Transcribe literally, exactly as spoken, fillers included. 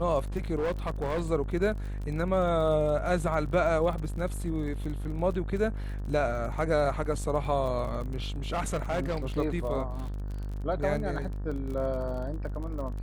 اه افتكر واضحك واهزر وكده، انما ازعل بقى واحبس نفسي في في الماضي وكده، لا حاجه حاجه الصراحه مش مش احسن حاجه مش ومش لطيفة. لطيفه اه اه لا كمان يعني يعني حتة ال- انت كمان لما